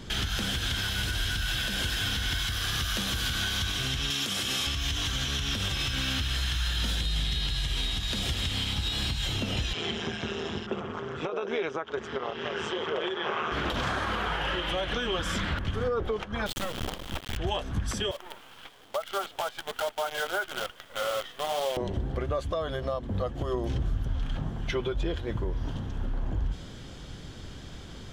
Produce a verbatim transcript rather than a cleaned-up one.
Надо дверь закрыть сперва. Тут закрылась. Да, тут место. Вот, все. Большое спасибо компании Redler, что предоставили нам такую чудо-технику.